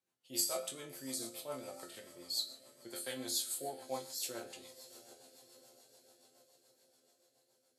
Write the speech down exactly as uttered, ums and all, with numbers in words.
He sought to increase employment opportunities with the famous four-point strategy.